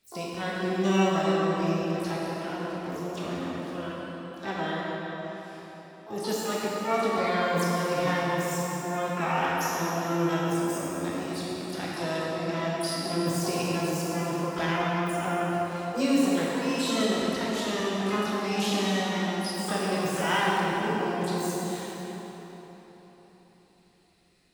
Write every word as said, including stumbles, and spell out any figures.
State park, you know that it will be protected for other people's enjoyment forever. It's just like if Brother Bear was really had support that, so that this is something that needs to be protected, and you know, the state has this wonderful balance of use and recreation and protection, conservation, and setting it aside completely, which is